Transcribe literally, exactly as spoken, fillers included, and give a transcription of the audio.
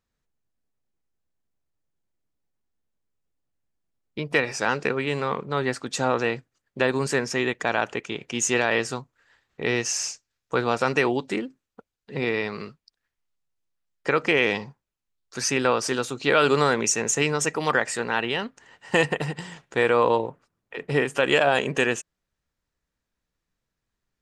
Interesante, oye, no, no había escuchado de, de algún sensei de karate que, que hiciera eso. Es pues bastante útil. Em, Creo que pues si lo, si lo sugiero a alguno de mis sensei, no sé cómo reaccionarían, pero eh, estaría interesante.